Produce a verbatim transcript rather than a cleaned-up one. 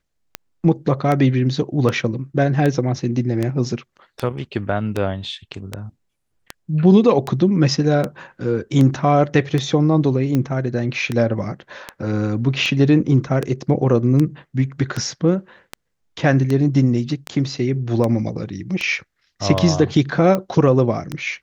Mutlaka birbirimize ulaşalım. Ben her zaman seni dinlemeye hazırım. Tabii ki ben de aynı şekilde. Bunu da okudum. Mesela e, intihar, depresyondan dolayı intihar eden kişiler var. E, bu kişilerin intihar etme oranının büyük bir kısmı kendilerini dinleyecek kimseyi bulamamalarıymış. Sekiz Aa, dakika kuralı varmış.